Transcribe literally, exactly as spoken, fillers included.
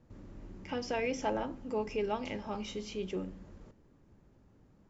Kamsari Salam Goh Kheng Long and Huang Shiqi Joan